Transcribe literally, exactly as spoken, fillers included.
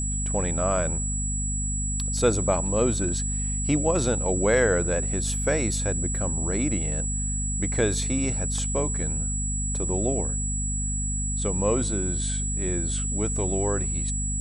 twenty-nine, it says about Moses, he wasn't aware that his face had become radiant because he had spoken to the Lord. So Moses is with the Lord. He's